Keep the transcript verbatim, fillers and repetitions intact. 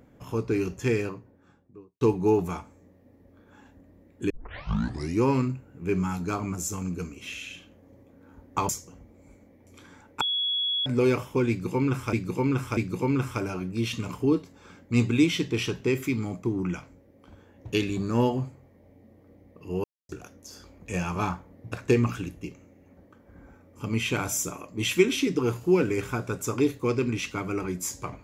פחות או יותר באותו גובה, להיריון ומאגר מזון גמיש. לא יכול לגרום לך, לגרום לך, לגרום לך להרגיש נחות מבלי שתשתף עמו פעולה. אלינור רוזנבלט. הערה, אתם מחליטים. חמישה עשר. בשביל שידרכו עליך אתה צריך קודם לשכב על הרצפה.